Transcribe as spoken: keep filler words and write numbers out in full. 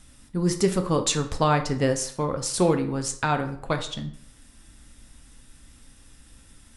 It was difficult to reply to this, for a sortie was out of the question.